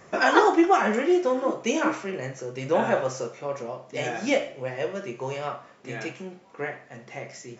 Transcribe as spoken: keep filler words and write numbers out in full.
But a lot of people I really don't know. They are freelancer. They don't have a secure job, and yet wherever they going out, they taking Grab and taxi.